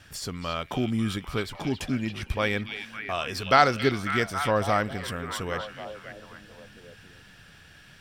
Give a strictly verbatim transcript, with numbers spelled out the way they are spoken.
some uh, cool music, play, some cool tunage playing. Uh, it's about as good as it gets as far as I'm concerned. So I,